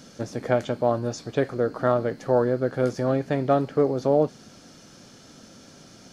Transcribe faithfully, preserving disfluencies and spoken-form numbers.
Just to catch up on this particular Crown Victoria, because the only thing done to it was old.